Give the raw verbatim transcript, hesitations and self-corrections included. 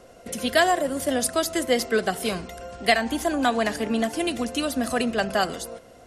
Certificadas reducen los costes de explotación, garantizan una buena germinación y cultivos mejor implantados,